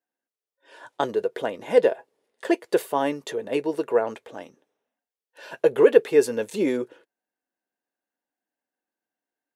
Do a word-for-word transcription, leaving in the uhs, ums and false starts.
Under the plane header, click Define to enable the ground plane. A grid appears in the view